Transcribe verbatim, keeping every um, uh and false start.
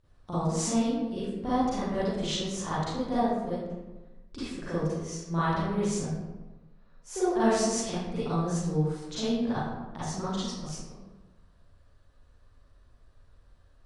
All the same, if bad-tempered officials had to be dealt with, difficulties might have arisen. So Ursus kept the honest wolf chained up as much as possible.